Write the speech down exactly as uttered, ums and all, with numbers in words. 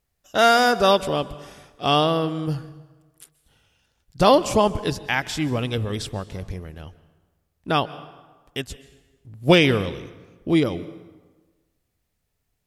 Uh, Donald Trump. Um, Donald Trump is actually running a very smart campaign right now. Now, it's way early. We are